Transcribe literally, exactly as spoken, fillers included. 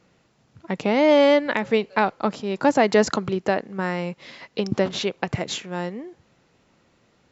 I can I fin uh okay cause I just completed my internship attachment